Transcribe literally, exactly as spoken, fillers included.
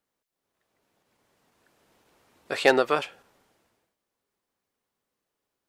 A cheannaimh air?